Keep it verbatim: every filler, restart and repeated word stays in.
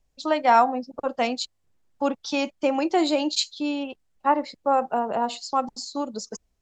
legal, muito importante, porque tem muita gente que, cara, eu fico, eu acho isso um absurdo, as pessoas